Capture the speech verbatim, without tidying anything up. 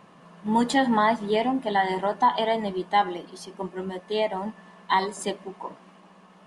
Muchos más vieron que la derrota era inevitable y se comprometieron al seppuku.